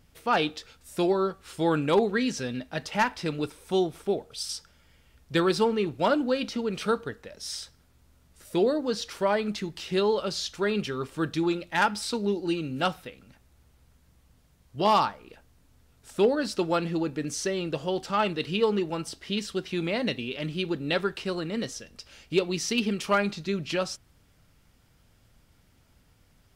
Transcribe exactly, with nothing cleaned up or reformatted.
fight, Thor, for no reason, attacked him with full force. There is only one way to interpret this. Thor was trying to kill a stranger for doing absolutely nothing. Why? Thor is the one who had been saying the whole time that he only wants peace with humanity and he would never kill an innocent, yet we see him trying to do just